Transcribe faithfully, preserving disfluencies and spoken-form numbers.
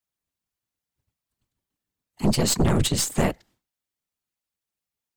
And just notice that